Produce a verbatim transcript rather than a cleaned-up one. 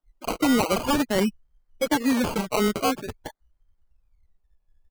And that was one of them, is that he was not on the closet.